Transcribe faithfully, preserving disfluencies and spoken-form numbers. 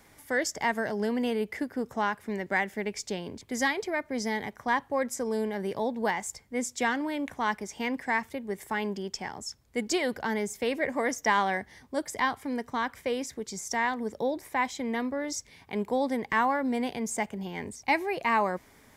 First ever illuminated cuckoo clock from the Bradford Exchange. Designed to represent a clapboard saloon of the Old West, this John Wayne clock is handcrafted with fine details. The Duke, on his favorite horse Dollar, looks out from the clock face, which is styled with old-fashioned numbers and golden hour, minute, and second hands. Every hour